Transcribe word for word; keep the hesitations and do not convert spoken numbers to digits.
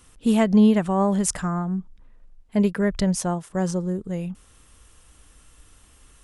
He had need of all his calm, and he gripped himself resolutely.